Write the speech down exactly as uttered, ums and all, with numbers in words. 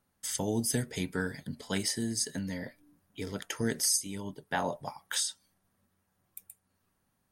folds their paper and places in their electorate sealed ballot box.